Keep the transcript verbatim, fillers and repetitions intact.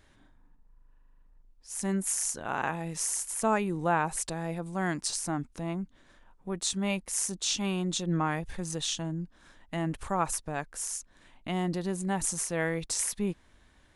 Since I saw you last, I have learnt something, which makes a change in my position and prospects, and it is necessary to speak.